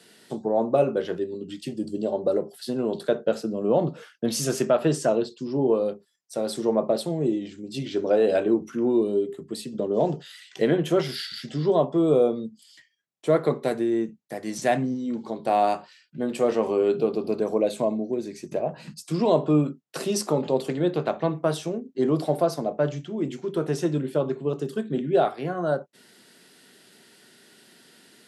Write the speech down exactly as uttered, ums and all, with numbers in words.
Pour le handball, bah, j'avais mon objectif de devenir handballeur professionnel, ou en tout cas de percer dans le hand. Même si ça ne s'est pas fait, ça reste toujours, euh, ça reste toujours ma passion et je me dis que j'aimerais aller au plus haut euh, que possible dans le hand. Et même, tu vois, je, je suis toujours un peu... Euh, tu vois, quand tu as des, t'as des amis ou quand tu as... Même, tu vois, genre euh, dans, dans, dans des relations amoureuses, et cetera. C'est toujours un peu triste quand, entre guillemets, toi, tu as plein de passion et l'autre en face, on n'a pas du tout. Et du coup, toi, tu essaies de lui faire découvrir tes trucs, mais lui a rien à...